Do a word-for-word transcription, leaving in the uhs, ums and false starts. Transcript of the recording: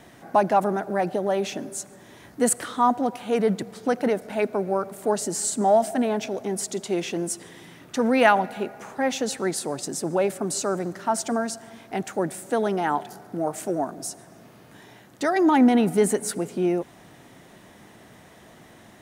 by government regulations. This complicated, duplicative paperwork forces small financial institutions to reallocate precious resources away from serving customers and toward filling out more forms. During my many visits with you,